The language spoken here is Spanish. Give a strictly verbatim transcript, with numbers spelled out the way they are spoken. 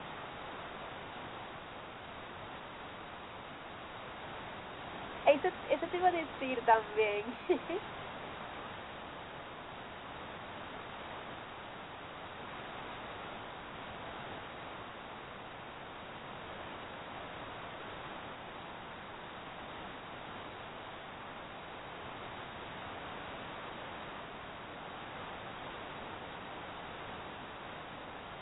Eso, eso te iba a decir también.